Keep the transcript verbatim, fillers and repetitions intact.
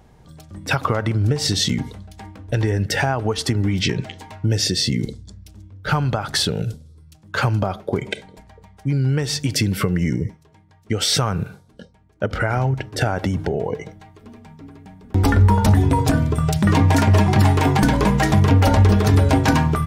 Takoradi misses you, and the entire Western region misses you. Come back soon. Come back quick. We miss eating from you. Your son, a proud Tadi boy.